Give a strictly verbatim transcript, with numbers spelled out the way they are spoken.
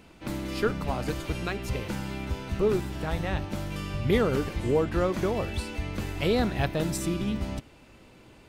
shirt closets with nightstand, booth dinette, mirrored wardrobe doors, A M F M C D